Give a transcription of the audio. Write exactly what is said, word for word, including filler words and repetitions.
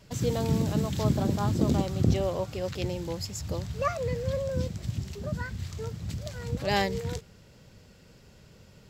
Kasi ng ano ko, trangkaso, kaya medyo okay-okay na yung boses ko. Yan,